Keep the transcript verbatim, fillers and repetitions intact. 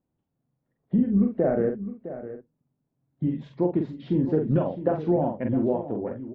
He looked at it, looked at it. He struck his chin and said, "No, that's wrong," and he walked away.